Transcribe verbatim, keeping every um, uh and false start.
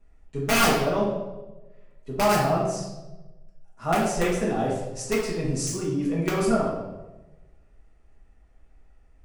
Goodbye, Gretel. Goodbye, Hans. Hans takes the knife, sticks it in his sleeve, and goes home.